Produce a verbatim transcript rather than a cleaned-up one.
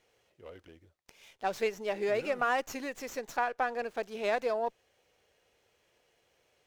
i øjeblikket. Lars Svendsen, jeg hører ja. ikke meget tillid til centralbankerne fra de herrer derovre.